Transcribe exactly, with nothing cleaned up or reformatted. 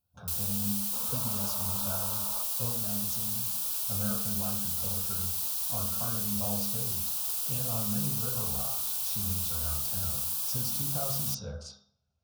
containing P B S NewsHour, Vogue Magazine, American Life and Poetry, on Carnegie Hall stage, and on many river rocks she leaves around town. Since two thousand six,